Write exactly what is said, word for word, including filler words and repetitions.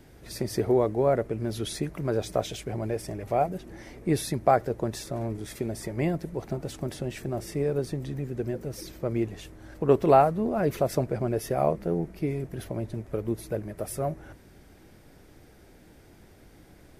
que se encerrou agora, pelo menos o ciclo, mas as taxas permanecem elevadas. Isso impacta a condição do financiamento e, portanto, as condições financeiras e de endividamento das famílias. Por outro lado, a inflação permanece alta, o que, principalmente em produtos da alimentação,